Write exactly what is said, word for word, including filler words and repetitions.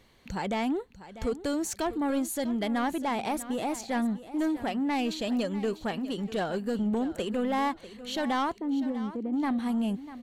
thỏa đáng. Thủ tướng Scott Morrison đã nói với đài ét bê ét rằng ngân khoản này sẽ nhận được khoản viện trợ gần bốn tỷ đô la, sau đó tăng dần cho đến năm hai nghìn